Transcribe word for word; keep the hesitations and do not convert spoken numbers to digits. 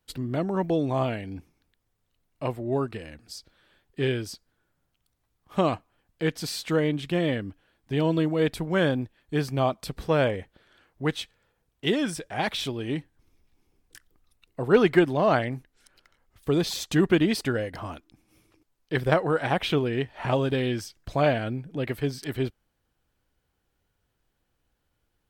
memorable line of War Games is, huh, it's a strange game. The only way to win is not to play, which is actually a really good line for this stupid Easter egg hunt. If that were actually Halliday's plan, like if his if his